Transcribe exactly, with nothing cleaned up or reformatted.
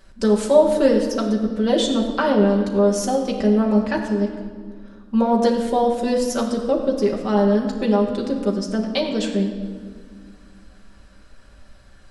Though four-fifths of the population of Ireland were Celtic and Roman Catholic, more than four-fifths of the property of Ireland belonged to the Protestant English Ring.